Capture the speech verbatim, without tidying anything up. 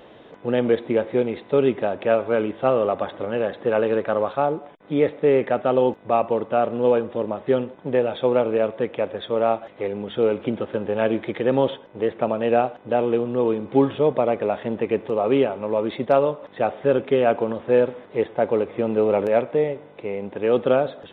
una investigación histórica que ha realizado la pastronera Esther Alegre Carvajal, y este catálogo va a aportar nueva información de las obras de arte que atesora el Museo del Quinto Centenario, y que queremos de esta manera darle un nuevo impulso para que la gente que todavía no lo ha visitado se acerque a conocer esta colección de obras de arte que, entre otras,